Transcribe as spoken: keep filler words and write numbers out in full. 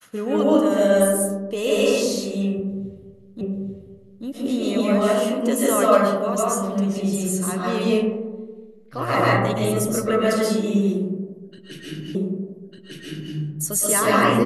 frutas, peixe, enfim, eu acho muito exótico, eu gosto muito disso, sabe? Claro, tem esses problemas de sociais,